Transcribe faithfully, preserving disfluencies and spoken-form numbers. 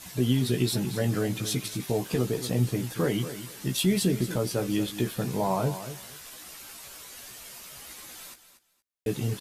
the user isn't rendering to sixty-four kilobits M P three, it's usually because they've used different live into